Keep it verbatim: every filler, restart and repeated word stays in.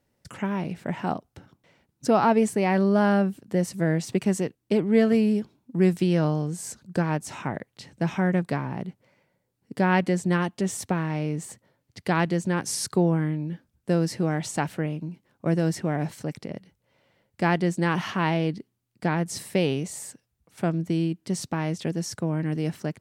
cry for help. So obviously I love this verse because it, it really reveals God's heart, the heart of God. God does not despise, God does not scorn those who are suffering or those who are afflicted. God does not hide God's face from the despised or the scorned or the afflicted.